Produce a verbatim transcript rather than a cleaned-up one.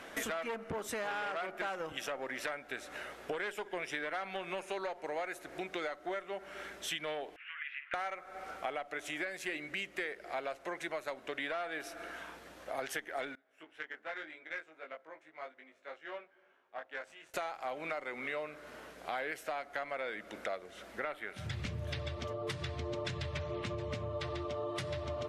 Su tiempo se ha agotado. Y saborizantes. Por eso consideramos no solo aprobar este punto de acuerdo, sino solicitar a la presidencia invite a las próximas autoridades, al, al subsecretario de Ingresos de la próxima administración, a que asista a una reunión a esta Cámara de Diputados. Gracias.